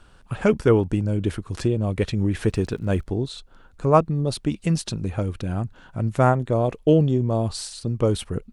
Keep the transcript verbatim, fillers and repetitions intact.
I hope there will be no difficulty in our getting refitted at Naples. Culloden must be instantly hove down, and Vanguard all new masts and bowsprit.